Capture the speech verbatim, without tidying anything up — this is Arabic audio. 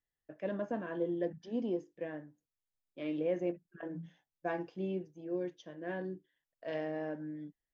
بتكلم مثلا على اللكجيريوس براندز، يعني اللي هي زي مثلا فان كليف، ديور، شانيل،